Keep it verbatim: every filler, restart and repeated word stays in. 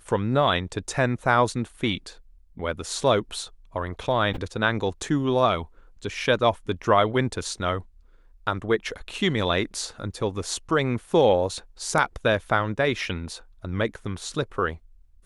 from nine to ten thousand feet, where the slopes are inclined at an angle too low to shed off the dry winter snow, and which accumulates until the spring thaws sap their foundations and make them slippery.